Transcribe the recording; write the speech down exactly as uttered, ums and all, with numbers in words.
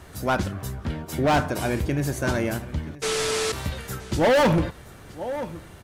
Cuatro. Cuatro. A ver quiénes están allá. ¡Wow! ¡Wow!